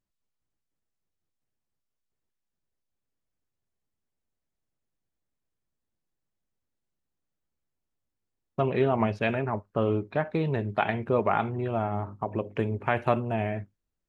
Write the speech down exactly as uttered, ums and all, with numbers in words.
Tao nghĩ là mày sẽ nên học từ các cái nền tảng cơ bản như là học lập trình Python nè,